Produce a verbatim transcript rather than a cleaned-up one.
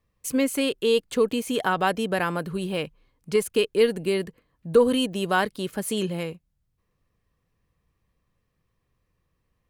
اس میں سے ایک چھوٹی سی آبادی برآمد ہوئی ہے جس کے ارد گرد دوہری دیوار کی فصیل ہے ۔